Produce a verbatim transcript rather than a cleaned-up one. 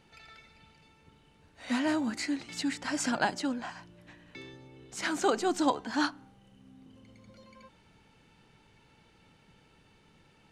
原来我这里就是他想来就来，想走就走的。